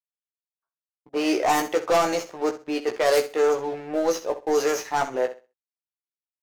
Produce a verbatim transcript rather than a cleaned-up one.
The antagonist would be the character who most opposes Hamlet.